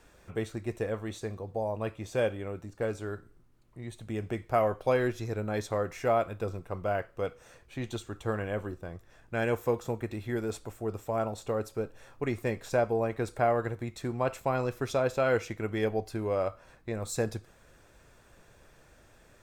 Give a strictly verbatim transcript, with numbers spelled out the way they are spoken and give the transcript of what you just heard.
basically get to every single ball. And like you said, you know, these guys are used to being big power players. You hit a nice hard shot and it doesn't come back, but she's just returning everything. Now, I know folks won't get to hear this before the final starts, but what do you think? Sabalenka's power going to be too much finally for Sai Sai, or is she going to be able to, uh, you know, send to...